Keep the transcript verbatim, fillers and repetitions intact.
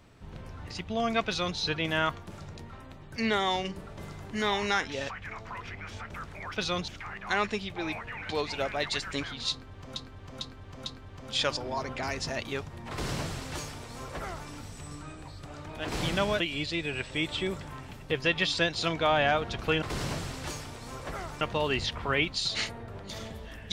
Is he blowing up his own city now? No. No, not yet. His own... I don't think he really blows it up. I just think he sh shoves a lot of guys at you. And you know what? It's easy to defeat you if they just sent some guy out to clean up all these crates.